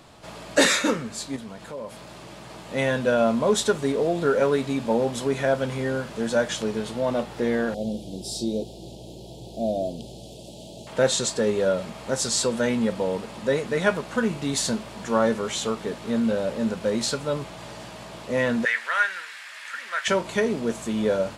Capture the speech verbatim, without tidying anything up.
excuse my cough. And uh, most of the older L E D bulbs we have in here, there's actually, there's one up there, I don't know if you can see it. Um, that's just a, uh, that's a Sylvania bulb. They, they have a pretty decent driver circuit in the, in the base of them. And they run pretty much okay with the, uh,